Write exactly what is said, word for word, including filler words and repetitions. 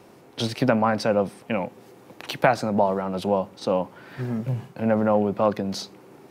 just to keep that mindset of, you know, keep passing the ball around as well. So mm-hmm. I never know with Pelicans.